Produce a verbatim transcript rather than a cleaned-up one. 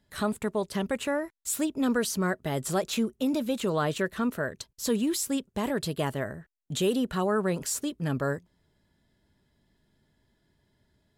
Comfortable temperature? Sleep Number Smart Beds let you individualize your comfort so you sleep better together. J D Power ranks Sleep Number